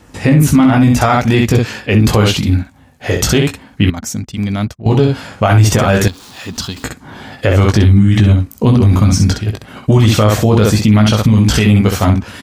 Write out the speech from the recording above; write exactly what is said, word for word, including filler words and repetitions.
Hensmann an den Tag legte, enttäuschte ihn. Hedrick, wie Max im Team genannt wurde, war nicht der alte Hedrick. Er wirkte müde und unkonzentriert. Ulich war froh, dass sich die Mannschaft nur im Training befand.